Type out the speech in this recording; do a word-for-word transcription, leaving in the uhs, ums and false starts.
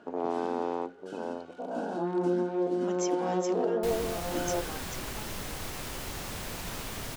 Математика, математика.